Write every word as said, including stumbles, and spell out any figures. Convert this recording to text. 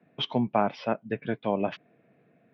scomparsa decretò la